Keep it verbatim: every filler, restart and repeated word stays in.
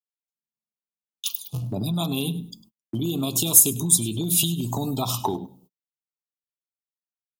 La même année, lui et Mathias épousent les deux filles du comte d'Arco.